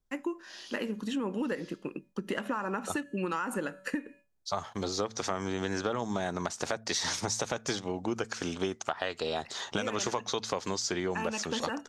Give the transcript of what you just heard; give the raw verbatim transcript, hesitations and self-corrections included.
معاكوا. لا، انت ما كنتيش موجوده، انت كنت قافله على صح نفسك ومنعزله. صح بالظبط. فبالنسبه لهم انا ما استفدتش ما استفدتش بوجودك في البيت في حاجه يعني، لان انا يعني بشوفك صدفه في نص اليوم انا بس مش اكتر. اكتشفت